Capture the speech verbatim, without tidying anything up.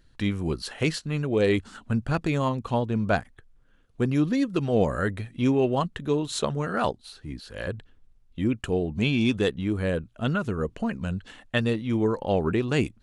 Steve was hastening away when Papillon called him back. "When you leave the morgue, you will want to go somewhere else," he said. "You told me that you had another appointment and that you were already late.